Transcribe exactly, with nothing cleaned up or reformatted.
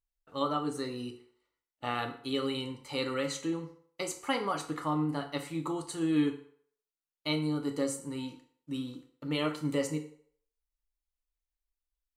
oh, that was the um, alien terrestrial. It's pretty much become that if you go to any of the Disney, the American Disney